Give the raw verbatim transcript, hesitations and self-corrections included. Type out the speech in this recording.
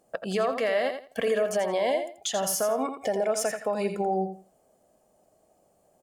joge prirodzene časom ten rozsah pohybu